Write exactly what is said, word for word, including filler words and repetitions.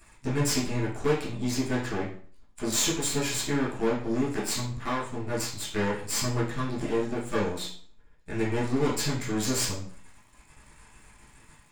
The Mincy gained a quick and easy victory, for the superstitious Iroquois believed that some powerful medicine spirit had some way come to the aid of their foes, and they made little attempt to resist them.